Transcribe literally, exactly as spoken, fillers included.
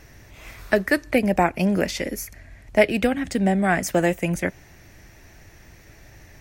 A good thing about English is that you don't have to memorize whether things are